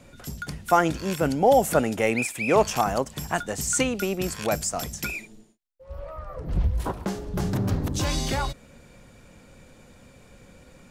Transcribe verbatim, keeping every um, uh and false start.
Find even more fun and games for your child at the C B B S website.